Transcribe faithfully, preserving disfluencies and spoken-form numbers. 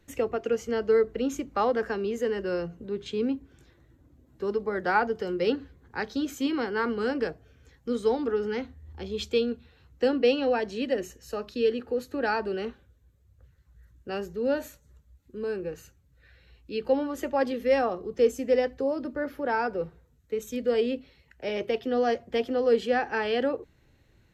que é o patrocinador principal da camisa, né, do, do time. Todo bordado também. Aqui em cima, na manga, nos ombros, né, a gente tem também o Adidas, só que ele costurado, né, nas duas mangas. E como você pode ver, ó, o tecido ele é todo perfurado. Tecido aí, é, tecnolo- tecnologia aero...